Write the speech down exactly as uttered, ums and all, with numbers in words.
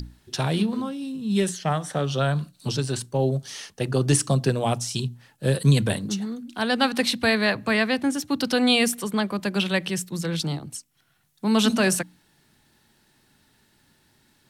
czaił, no i jest szansa, że, że zespołu tego dyskontynuacji nie będzie. Mhm. Ale nawet jak się pojawia, pojawia ten zespół, to to nie jest oznaką tego, że lek jest uzależniający. Bo może to jest...